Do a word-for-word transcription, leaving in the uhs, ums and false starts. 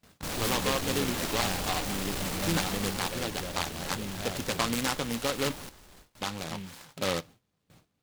แล้วเราก็ไม่ได้รู้สึกว่ามีที่ไหนในอเมริกาที่เราอยากไปแต่ที่แต่ตอนนี้นะตอนนี้ก็เริ่มบ้างแล้วเออ